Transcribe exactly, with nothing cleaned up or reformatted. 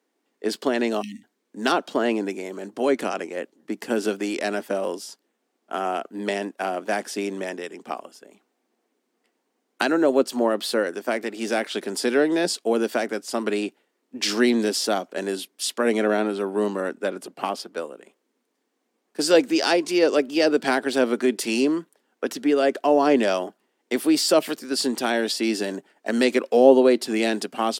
is planning on not playing in the game and boycotting it because of the N F L's uh, man, uh, vaccine mandating policy. I don't know what's more absurd, the fact that he's actually considering this or the fact that somebody dreamed this up and is spreading it around as a rumor that it's a possibility. Because, like, the idea, like, yeah, the Packers have a good team, but to be like, oh, I know, if we suffer through this entire season and make it all the way to the end to possibly